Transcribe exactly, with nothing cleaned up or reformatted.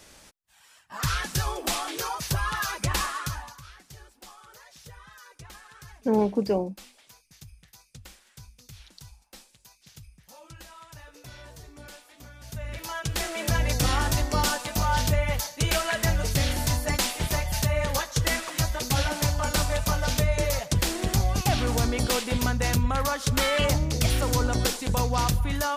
어, 그죠.